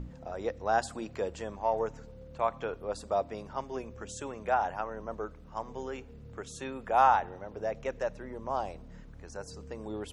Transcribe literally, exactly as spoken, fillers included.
Uh, yet last week, uh, Jim Hallworth talked to us about being humbly pursuing God. How many remember humbly pursue God? Remember that? Get that through your mind, because that's the thing we were